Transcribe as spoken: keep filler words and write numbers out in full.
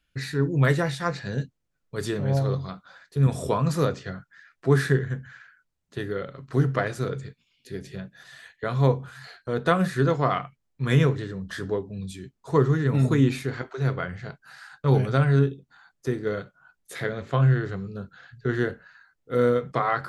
是雾霾加沙尘，我记得没错的哦，话，就那种黄色的天儿，不是这个不是白色的天，这个天。然后，呃，当时的话没有这种直播工具，或者说这种会议嗯，室还不太完善。那我们对，当时这个采用的方式是什么呢？就是